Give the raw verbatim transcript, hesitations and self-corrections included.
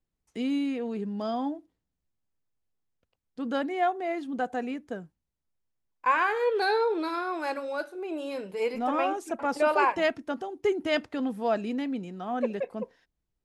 E o irmão do Daniel mesmo, da Thalita. Ah, não, não, era um outro menino. Ele também Nossa, passou foi trabalhou lá. tempo, então, então não tem tempo que eu não vou ali, né, menina? Olha, quando...